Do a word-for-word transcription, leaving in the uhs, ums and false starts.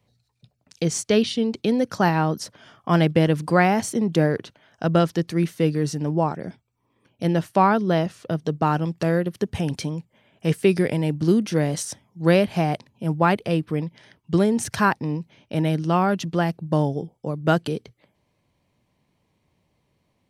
is stationed in the clouds on a bed of grass and dirt above the three figures in the water. In the far left of the bottom third of the painting, a figure in a blue dress, red hat, and white apron blends cotton in a large black bowl or bucket.